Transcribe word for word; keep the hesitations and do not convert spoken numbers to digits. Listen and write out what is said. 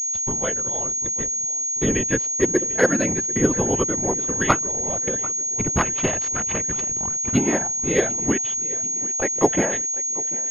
later on. And it just, it, everything just feels a little bit more cerebral. Okay. You can play chess, not checkers anymore. Yeah, yeah. Which, like, okay.